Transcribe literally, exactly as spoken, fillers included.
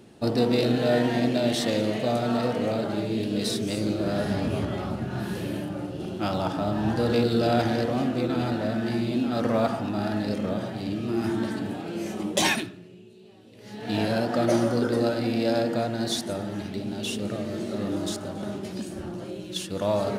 أعوذ بالله من الشيطان الرجيم بسم الله الرحمن الرحيم الحمد لله رب العالمين الرحمن الرحيم إياك نعبد وإياك نستعين اهدنا الصراط المستقيم صراط